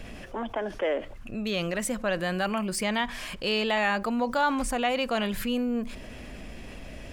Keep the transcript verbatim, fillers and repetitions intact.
¿Cómo están ustedes? Bien, gracias por atendernos, Luciana. Eh, la convocábamos al aire con el fin